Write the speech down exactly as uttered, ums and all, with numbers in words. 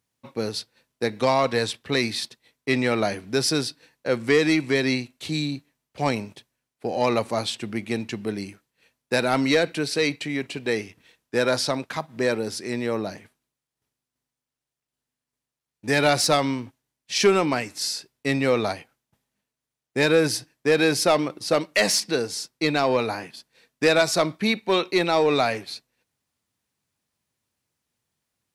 purpose that God has placed in your life. This is a very, very key point for all of us to begin to believe. That I'm here to say to you today, there are some cupbearers in your life. There are some Shunamites in your life. There is, there is some, some Esthers in our lives. There are some people in our lives